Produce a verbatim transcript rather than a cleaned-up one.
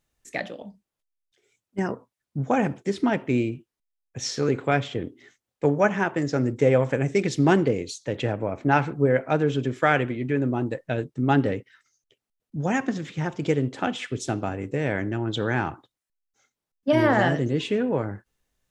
schedule. Now, what, this might be a silly question, but what happens on the day off? And I think it's Mondays that you have off, not where others will do Friday, but you're doing the Monday, uh, the Monday. What happens if you have to get in touch with somebody there and no one's around? Yeah. Is that an issue or?